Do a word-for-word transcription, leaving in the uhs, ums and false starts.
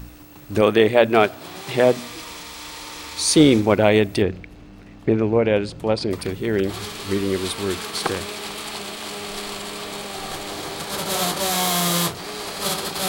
though they had not had seen what I had did. May the Lord add his blessing to the hearing, reading of his word this day.